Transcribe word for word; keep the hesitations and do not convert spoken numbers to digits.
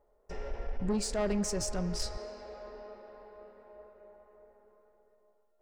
Restarting systems.